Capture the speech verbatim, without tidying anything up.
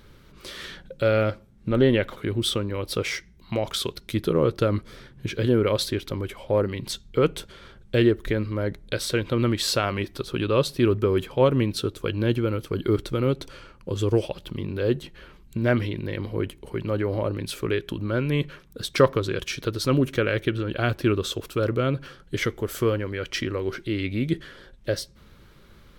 Na lényeg, hogy a huszonnyolcas maxot kitöröltem, és egyelőre azt írtam, hogy harmincöt, egyébként meg ez szerintem nem is számít, tehát hogy oda azt írod be, hogy harmincöt, vagy negyvenöt, vagy ötvenöt, az rohadt mindegy. Nem hinném, hogy, hogy nagyon harminc fölé tud menni, ez csak azért, tehát ezt nem úgy kell elképzelni, hogy átírod a szoftverben, és akkor fölnyomja a csillagos égig, ezt